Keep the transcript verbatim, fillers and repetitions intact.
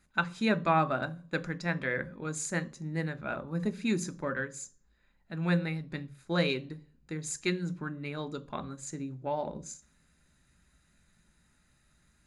Achiababa, the pretender, was sent to Nineveh with a few supporters, and when they had been flayed, their skins were nailed upon the city walls.